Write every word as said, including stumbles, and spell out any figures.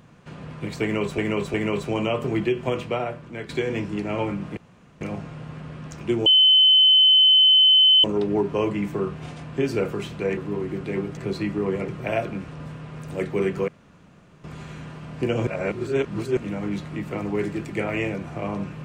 Next thing you know, it's you know, it's you know, it's one nothing. We did punch back next inning, you know, and you know, I do want to reward Bogey for his efforts today. A really good day with because he really had a bat and like what they go. You know, that was it. Was it? You know, he, he found a way to get the guy in. Um,